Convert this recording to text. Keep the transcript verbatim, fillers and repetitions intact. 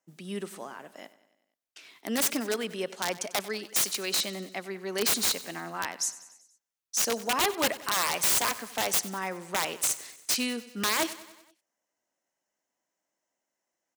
beautiful out of it. And this can really be applied to every situation and every relationship in our lives. So why would I sacrifice my rights to my